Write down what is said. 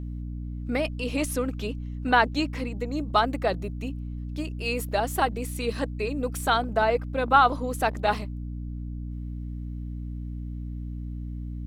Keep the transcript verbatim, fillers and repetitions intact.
ਮੈਂ ਇਹ ਸੁਣ ਕੇ ਮੈਗੀ ਖ਼ਰੀਦਣੀ ਬੰਦ ਕਰ ਦਿੱਤੀ ਕੀ ਇਸ ਦਾ ਸਾਡੀ ਸਿਹਤ 'ਤੇ ਨੁਕਸਾਨਦਾਇਕ ਪ੍ਰਭਾਵ ਹੋ ਸਕਦਾ ਹੈ।